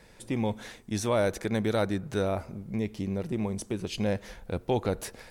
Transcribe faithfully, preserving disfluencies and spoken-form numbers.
Pustimo izvajati, ker ne bi radi, da nekaj naredimo in spet začne pokati.